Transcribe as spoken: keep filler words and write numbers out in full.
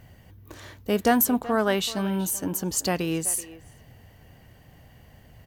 They've done some correlations and some studies